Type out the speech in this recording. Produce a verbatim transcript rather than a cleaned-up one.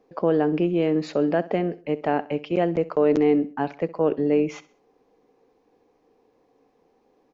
Mendebaldeko langileen soldaten eta ekialdekoenen arteko leize.